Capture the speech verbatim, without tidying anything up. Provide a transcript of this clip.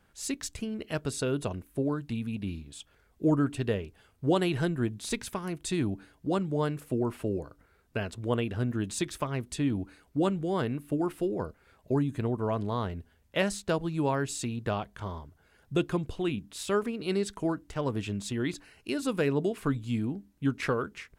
sixteen episodes on four D V Ds. Order today, one eight hundred, six five two, one one four four. That's one eight hundred, six five two, one one four four. Or you can order online, S W R C dot com. The complete Serving in His Court television series is available for you, your church,